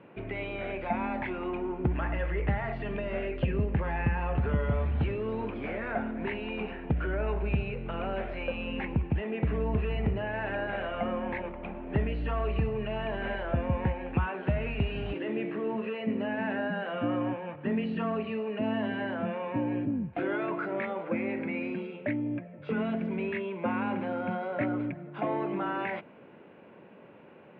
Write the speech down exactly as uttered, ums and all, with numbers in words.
Everything I do, my every action make you proud, girl. You, yeah, me, girl, we a team. Let me prove it now. Let me show you now, my lady. Let me prove it now. Let me show you now. Girl, come with me. Trust me, my love. Hold my